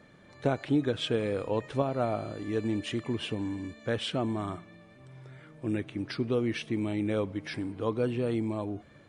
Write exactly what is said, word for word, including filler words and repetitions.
Ta knjiga se otvara jednim ciklusom pesama o nekim čudovištima i neobičnim događajima u